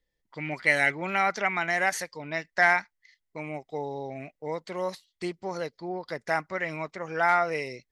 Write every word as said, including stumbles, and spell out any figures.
como que de alguna u otra manera se conecta como con otros tipos de cubos que están por en otros lados de,